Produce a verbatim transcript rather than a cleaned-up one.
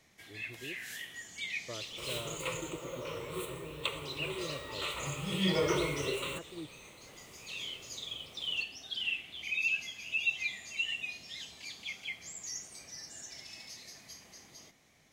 into it. But uh, what do we have like? How do we